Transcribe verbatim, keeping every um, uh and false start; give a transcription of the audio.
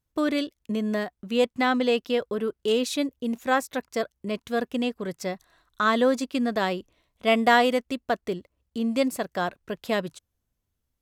നാഗ്പൂരിൽ നിന്ന് വിയറ്റ്നാമിലേക്ക് ഒരു ഏഷ്യൻ ഇൻഫ്രാസ്ട്രക്ചർ നെറ്റ്‌വർക്കിനെക്കുറിച്ച് ആലോചിക്കുന്നതായി രണ്ടായിരത്തിപ്പത്തിൽ ഇന്ത്യൻ സർക്കാർ പ്രഖ്യാപിച്ചു.